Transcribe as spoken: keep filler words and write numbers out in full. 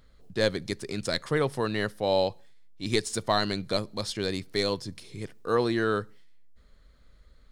Devitt gets an inside cradle for a near fall. He hits the fireman gutbuster that he failed to hit earlier.